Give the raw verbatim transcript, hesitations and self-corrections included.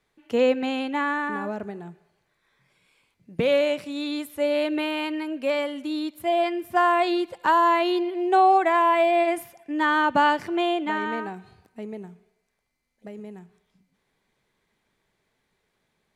Kemena, nabarmena. Begiz hemen gelditzen zait hain nora ez nabarmena. Baimena, baimena, baimena.